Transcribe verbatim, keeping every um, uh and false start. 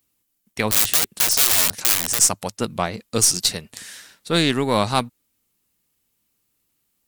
标下去，就是它也是 supported by 二十千，所以如果它